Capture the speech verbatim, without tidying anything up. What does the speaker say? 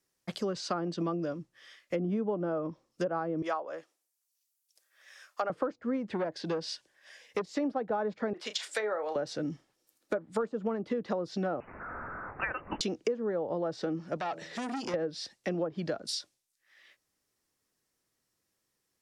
miraculous signs among them, and you will know that I am Yahweh. On a first read through Exodus, it seems like God is trying to teach Pharaoh a lesson, but verses one and two tell us no. Teaching Israel a lesson about who he is and what he does.